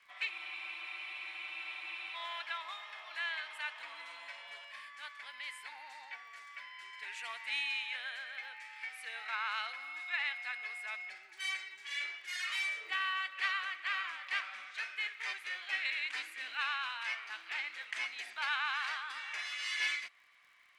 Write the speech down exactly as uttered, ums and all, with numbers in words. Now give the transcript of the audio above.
Dans leurs atours, notre maison, toute gentille, sera ouverte à nos amours. Ta ta ta ta, je t'épouserai, tu seras la reine de mon histoire.